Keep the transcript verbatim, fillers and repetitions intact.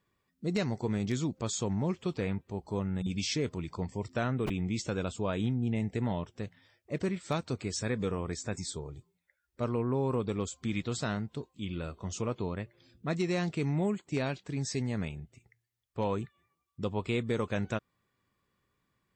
Vediamo come Gesù passò molto tempo con i discepoli, confortandoli in vista della sua imminente morte e per il fatto che sarebbero restati soli. Parlò loro dello Spirito Santo, il Consolatore, ma diede anche molti altri insegnamenti. Poi, dopo che ebbero cantato